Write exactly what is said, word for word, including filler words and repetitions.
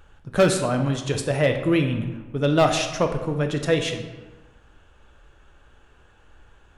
The coastline was just ahead, green, with a lush tropical vegetation.